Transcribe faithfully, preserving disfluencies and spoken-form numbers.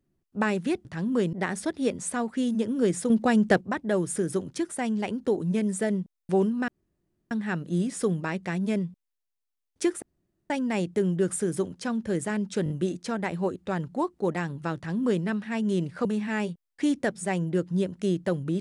Bài viết tháng mười đã xuất hiện sau khi những người xung quanh tập bắt đầu sử dụng chức danh lãnh tụ nhân dân, vốn mang hàm ý sùng bái cá nhân. Chức danh này từng được sử dụng trong thời gian chuẩn bị cho Đại hội Toàn quốc của Đảng vào tháng mười năm hai nghìn không trăm hai mươi hai, khi tập giành được nhiệm kỳ Tổng Bí